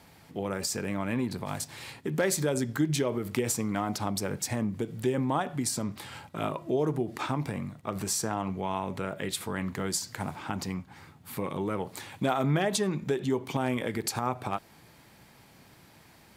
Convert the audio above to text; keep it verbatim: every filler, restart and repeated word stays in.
auto setting on any device. It basically does a good job of guessing nine times out of ten, but there might be some uh, audible pumping of the sound while the H four N goes kind of hunting for a level. Now imagine that you're playing a guitar part